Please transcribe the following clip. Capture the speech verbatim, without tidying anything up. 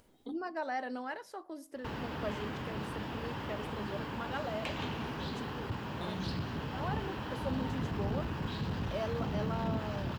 uma galera, não era só com, os estre... com a gente que era estrangeira, que era estrangeira, com uma galera. Tipo, ela era uma pessoa muito de boa. Ela, ela